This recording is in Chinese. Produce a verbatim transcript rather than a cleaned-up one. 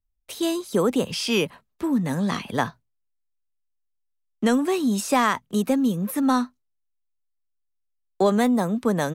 天有点事不能来了。能问一下你的名字吗？我们能不能